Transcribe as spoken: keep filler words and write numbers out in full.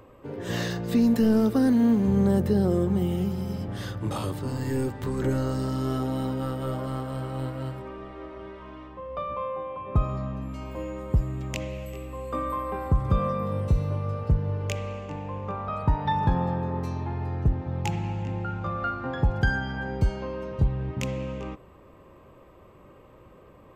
විඳවන්නද මේ භවය පුරා